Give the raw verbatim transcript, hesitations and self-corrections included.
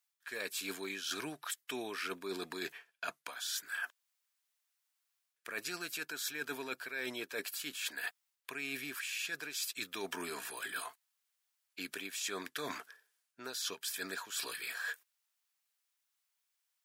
Выпускать его из рук тоже было бы опасно. Проделать это следовало крайне тактично, проявив щедрость и добрую волю. И при всем том на собственных условиях.